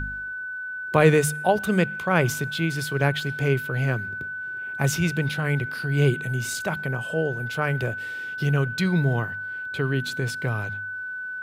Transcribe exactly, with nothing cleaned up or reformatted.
by this ultimate price that Jesus would actually pay for him, as he's been trying to create, and he's stuck in a hole and trying to, you know, do more to reach this God.